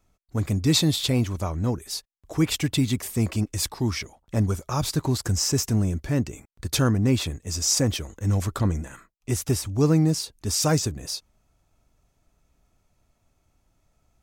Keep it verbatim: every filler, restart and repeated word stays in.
When conditions change without notice, quick strategic thinking is crucial. And with obstacles consistently impending, determination is essential in overcoming them. It's this willingness, decisiveness,